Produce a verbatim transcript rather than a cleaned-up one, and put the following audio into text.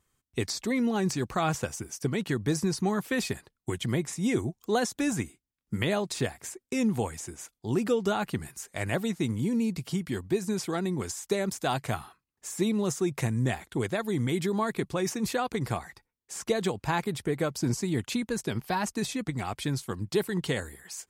It streamlines your processes to make your business more efficient, which makes you less busy. Mail checks, invoices, legal documents, and everything you need to keep your business running with Stamps dot com. Seamlessly connect with every major marketplace and shopping cart. Schedule package pickups and see your cheapest and fastest shipping options from different carriers.